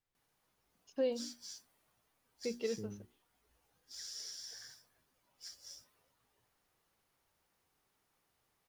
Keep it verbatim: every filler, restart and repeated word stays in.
Sí, ¿qué quieres hacer? Sí.